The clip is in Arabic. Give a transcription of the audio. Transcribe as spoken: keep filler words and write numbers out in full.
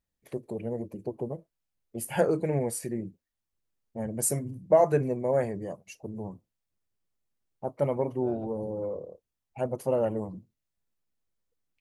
تيك توك برنامج التيك توك ده يستحقوا يكونوا ممثلين يعني، بس بعض من المواهب يعني مش كلهم. حتى انا برضو آه، بحب اتفرج عليهم.